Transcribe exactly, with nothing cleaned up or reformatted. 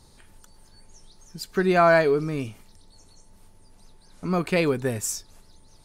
It's pretty alright with me. I'm okay with this.